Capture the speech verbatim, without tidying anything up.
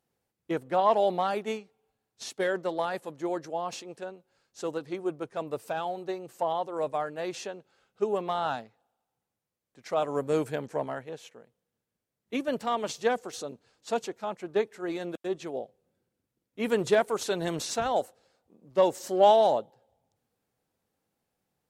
If God Almighty spared the life of George Washington so that he would become the founding father of our nation, who am I to try to remove him from our history? Even Thomas Jefferson, such a contradictory individual. Even Jefferson himself, though flawed,